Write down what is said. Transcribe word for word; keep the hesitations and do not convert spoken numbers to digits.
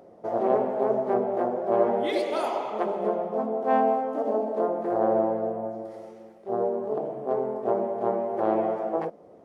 Yeehaw!